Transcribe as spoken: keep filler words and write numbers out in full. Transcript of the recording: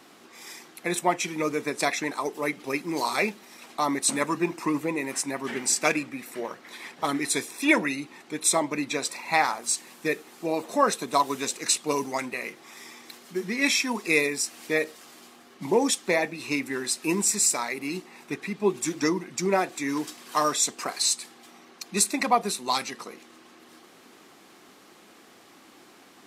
I just want you to know that that's actually an outright blatant lie. Um, it's never been proven and it's never been studied before. Um, it's a theory that somebody just has that, well, of course the dog will just explode one day. The, the issue is that most bad behaviors in society that people do, do, do not do are suppressed. Just think about this logically.